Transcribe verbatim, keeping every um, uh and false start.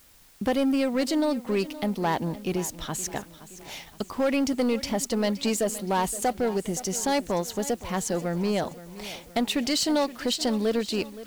But in the original Greek and Latin, it is Pascha. According to the New Testament, Jesus' Last Supper with his disciples was a Passover meal. And traditional Christian liturgy